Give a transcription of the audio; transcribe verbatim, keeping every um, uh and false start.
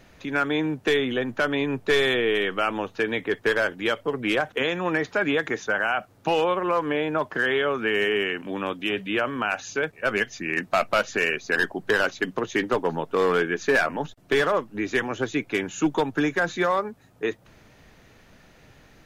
Paulatinamente y lentamente vamos a tener que esperar día por día en una estadía que será por lo menos, creo, de unos diez días más, a ver si el Papa se, se recupera al cien por ciento como todos le deseamos, pero decimos así que en su complicación es